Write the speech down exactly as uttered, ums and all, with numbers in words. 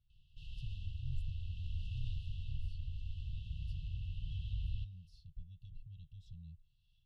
Επειδή κάποιοι με ρωτούσαν